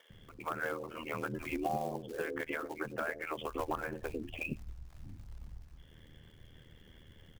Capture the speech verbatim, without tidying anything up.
Para la reunión que tuvimos, eh, quería comentar que nosotros más de